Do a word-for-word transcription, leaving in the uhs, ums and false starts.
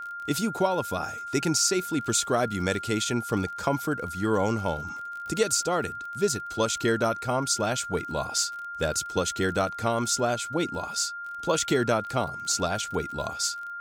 If you qualify, they can safely prescribe you medication from the comfort of your own home. To get started, visit plushcare.com slash weight loss. That's plushcare.com slash weight loss. plushcare.com slash weight loss.